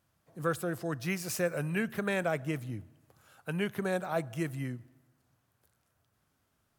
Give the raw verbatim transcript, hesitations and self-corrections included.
In verse thirty-four, Jesus said, a new command I give you. A new command I give you.